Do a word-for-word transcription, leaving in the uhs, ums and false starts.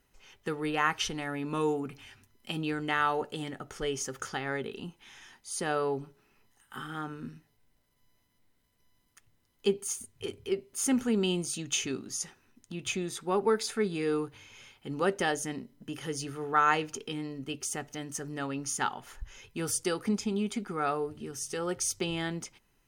the reactionary mode, and you're now in a place of clarity. So um, it's it, it simply means you choose. You choose what works for you and what doesn't, because you've arrived in the acceptance of knowing self. You'll still continue to grow. You'll still expand